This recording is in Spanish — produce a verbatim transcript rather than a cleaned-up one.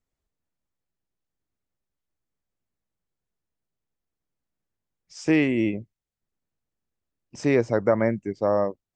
Sí, sí, exactamente. O sea,